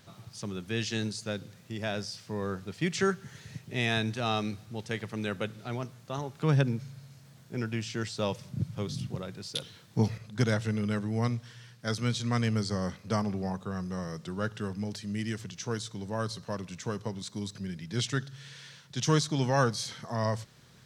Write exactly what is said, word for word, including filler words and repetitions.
some of the visions that he has for the future, and um, we'll take it from there. But I want Donald, go ahead and introduce yourself post what I just said. Well, good afternoon, everyone. As mentioned, my name is uh, Donald Walker. I'm the Director of Multimedia for Detroit School of Arts, a part of Detroit Public Schools Community District. Detroit School of Arts, uh,